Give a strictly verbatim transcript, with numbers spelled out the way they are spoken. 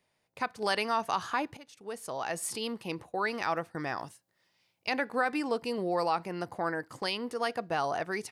kept letting off a high-pitched whistle as steam came pouring out of her mouth. And a grubby-looking warlock in the corner clanged like a bell every